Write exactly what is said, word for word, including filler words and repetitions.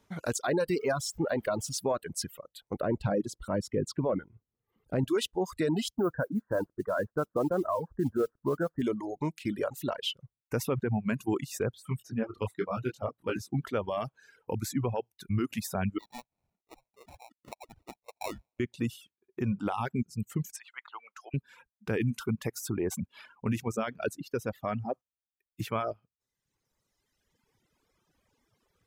als einer der ersten ein ganzes Wort entziffert und einen Teil des Preisgelds gewonnen. Ein Durchbruch, der nicht nur K I-Fans begeistert, sondern auch den Würzburger Philologen Kilian Fleischer. Das war der Moment, wo ich selbst fünfzehn Jahre darauf gewartet habe, weil es unklar war, ob es überhaupt möglich sein wird. Wirklich in Lagen sind fünfzig Wicklungen drum, da innen drin Text zu lesen. Und ich muss sagen, als ich das erfahren habe, ich war